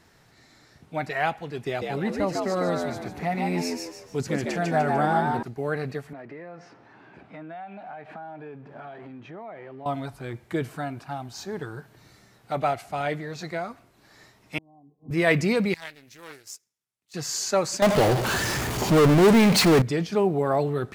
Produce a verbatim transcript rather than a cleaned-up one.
Went to Apple, did the Apple, the Apple retail, retail stores, stores, went to Penny's, was going to turn that around, but the board had different ideas. And then I founded uh, Enjoy, along with a good friend, Tom Suter, about five years ago. And the idea behind Enjoy is just so simple. We're moving to a digital world where